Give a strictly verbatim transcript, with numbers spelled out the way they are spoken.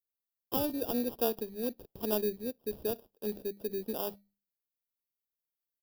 All die angestaute Wut kanalisiert sich jetzt in Flüsse diesen Ast.